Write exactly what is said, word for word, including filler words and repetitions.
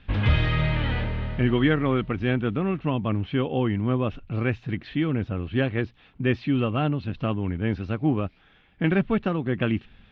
El gobierno del presidente Donald Trump anunció hoy nuevas restricciones a los viajes de ciudadanos estadounidenses a Cuba en respuesta a lo que califica